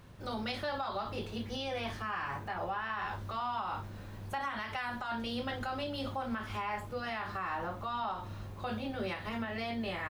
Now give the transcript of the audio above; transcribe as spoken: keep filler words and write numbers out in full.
หนูไม่เคยบอกว่าผิดที่พี่เลยค่ะแต่ว่าก็สถานการณ์ตอนนี้มันก็ไม่มีคนมาแคสด้วยอะค่ะแล้วก็คนที่หนูอยากให้มาเล่นเนี่ย